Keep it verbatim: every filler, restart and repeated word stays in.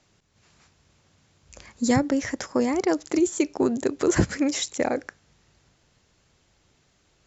я бы их отхуярил в три секунды было бы ништяк